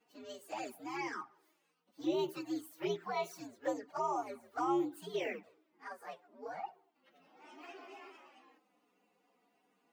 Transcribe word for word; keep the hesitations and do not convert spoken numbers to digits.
And he says, now, if you answer these three questions, Brother Paul has volunteered. I was like, what?